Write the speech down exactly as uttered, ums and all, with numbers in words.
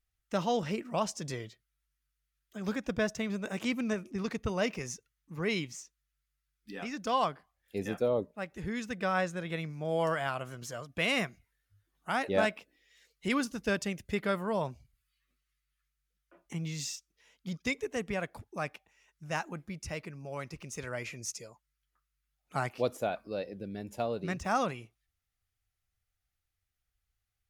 the whole Heat roster, dude. Like, look at the best teams in the, like even the, you look at the Lakers, Reeves. Yeah. He's a dog. He's yeah. a dog. Like, who's the guys that are getting more out of themselves? Bam. Right? Yeah. Like, he was the thirteenth pick overall. And you just, you'd think that they'd be able to, like, that would be taken more into consideration still. Like, what's that? Like, the mentality? Mentality.